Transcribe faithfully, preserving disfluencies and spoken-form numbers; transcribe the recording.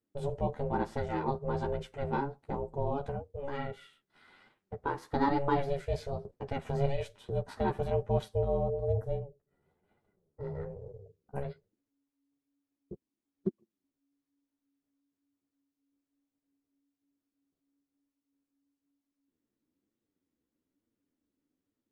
um pouco, embora seja algo mais ou menos privado, que é um com o outro, mas epá, se calhar é mais difícil até fazer isto do que se calhar fazer um post no, no LinkedIn. Uh, olha.